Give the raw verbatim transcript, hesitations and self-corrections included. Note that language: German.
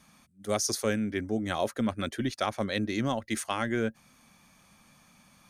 du hast das vorhin den Bogen ja aufgemacht, natürlich darf am Ende immer auch die Frage